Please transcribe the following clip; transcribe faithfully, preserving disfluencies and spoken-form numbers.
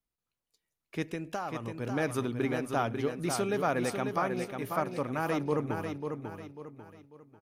che tentavano, che tentavano per mezzo del brigantaggio, brigantaggio di sollevare, di le, sollevare campagne le campagne e far tornare, e far i, Borboni. i Borboni.